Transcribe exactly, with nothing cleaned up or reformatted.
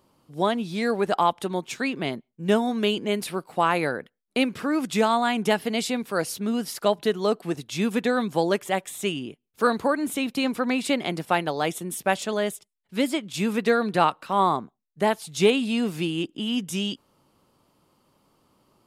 One year with optimal treatment. No maintenance required. Improve jawline definition for a smooth, sculpted look with Juvederm Volux X C. For important safety information and to find a licensed specialist, visit Juvederm dot com. That's J U V E D